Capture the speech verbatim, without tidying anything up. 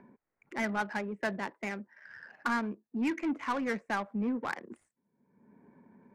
I love how you said that, Sam. Um, you can tell yourself new ones.